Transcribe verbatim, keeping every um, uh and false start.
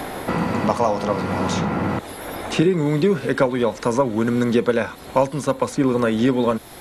бақылап отырамыз меніңше. Терең өңдеу экологиялық таза өнімнің кепілі. Алтын сапа сыйлығына ие болған